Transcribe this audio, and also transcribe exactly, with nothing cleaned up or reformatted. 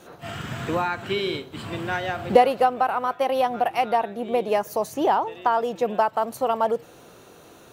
Dari gambar amatir yang beredar di media sosial, tali jembatan Suramadu